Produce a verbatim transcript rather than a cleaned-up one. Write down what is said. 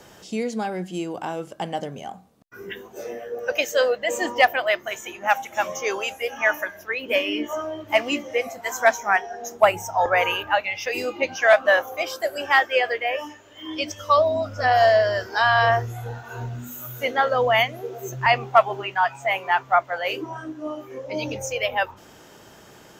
Here's my review of Another Meal. Okay, so this is definitely a place that you have to come to. We've been here for three days, and we've been to this restaurant twice already. I'm going to show you a picture of the fish that we had the other day. It's called uh, La Sinaloense. I'm probably not saying that properly. And you can see they have